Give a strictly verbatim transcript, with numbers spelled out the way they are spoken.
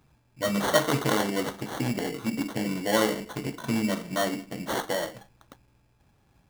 When the secretary was defeated, he became loyal to the Queen of Night instead.